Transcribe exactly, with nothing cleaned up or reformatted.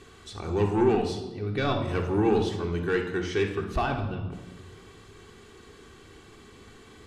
So I love rules. Here we go. We have rules from the great Chris Schaefer. Five of them.